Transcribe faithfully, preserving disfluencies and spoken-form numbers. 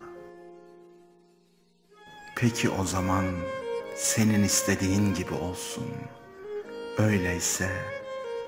Peki o zaman senin istediğin gibi olsun. Öyleyse